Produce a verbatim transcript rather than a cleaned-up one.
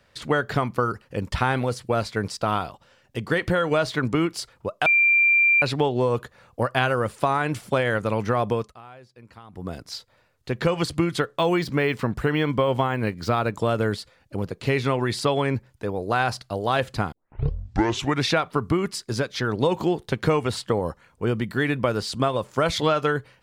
wear comfort and timeless Western style. A great pair of Western boots will elevate a casual look or add a refined flair that'll draw both eyes and compliments. Tecovas boots are always made from premium bovine and exotic leathers, and with occasional resoling, they will last a lifetime. Best way to shop for boots is at your local Tecovas store, where you'll be greeted by the smell of fresh leather